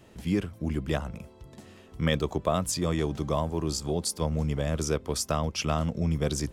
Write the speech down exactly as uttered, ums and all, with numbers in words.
Vir v Ljubljani. Med okupacijo je v dogovoru z vodstvom univerze postal član univerzitetnega